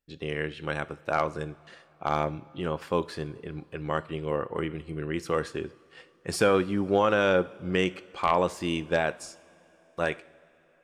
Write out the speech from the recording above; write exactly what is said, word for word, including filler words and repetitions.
engineers, you might have a thousand, um, you know, folks in, in, in marketing or, or even human resources. And so you want to make policy that's like